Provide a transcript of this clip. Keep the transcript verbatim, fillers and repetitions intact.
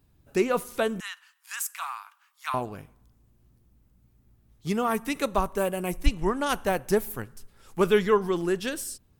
They offended this God, Yahweh. You know, I think about that and I think we're not that different. Whether you're religious